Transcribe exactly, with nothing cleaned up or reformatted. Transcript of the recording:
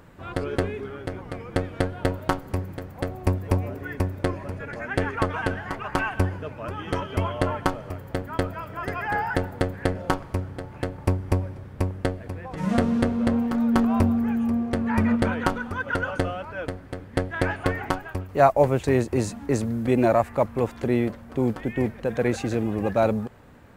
Yeah, obviously it's, it's, it's been a rough couple of three, two, two, two, three seasons.